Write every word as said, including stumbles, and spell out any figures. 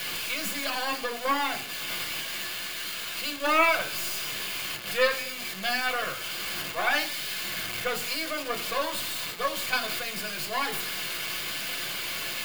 Is he on the run? He was. Didn't matter, right? Because even with those, those kind of things in his life,